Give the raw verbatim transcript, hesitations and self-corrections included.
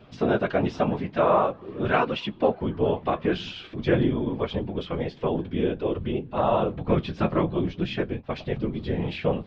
stanie taka niesamowita radość i pokój, bo papież udzielił właśnie błogosławieństwa Urbi et Orbi, a Bóg Ojciec zabrał go już do siebie właśnie w drugi dzień świąt